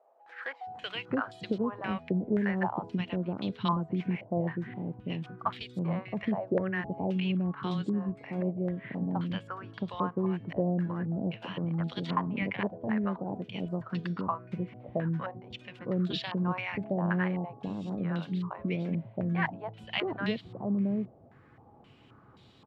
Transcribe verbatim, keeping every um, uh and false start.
frisch zurück frisch aus dem zurück Urlaub, beziehungsweise aus meiner Babypause. Ich war jetzt ja, offiziell drei Monate Babypause, weil Tochter Zoe geboren worden ist. Und wir waren in der Bretagne gerade drei Wochen, sind jetzt zurückgekommen. Und ich bin mit frischer, neuer, klarer Energie hier und freue mich, ja, jetzt eine neue